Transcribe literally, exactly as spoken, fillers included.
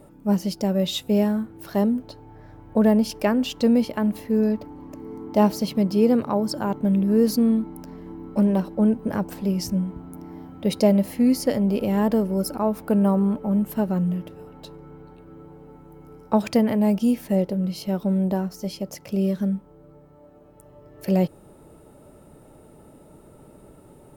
was sich dabei schwer, fremd oder nicht ganz stimmig anfühlt, darf sich mit jedem Ausatmen lösen und nach unten abfließen, durch deine Füße in die Erde, wo es aufgenommen und verwandelt wird. Auch dein Energiefeld um dich herum darf sich jetzt klären. Vielleicht